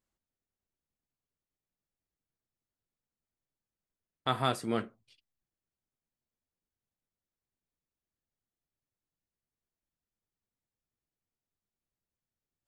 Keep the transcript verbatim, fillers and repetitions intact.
Ajá, Simón.